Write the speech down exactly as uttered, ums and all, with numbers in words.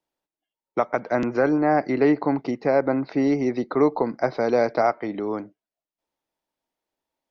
لقد أنزلنا إليكم كتابا فيه ذكركم أفلا تعقلون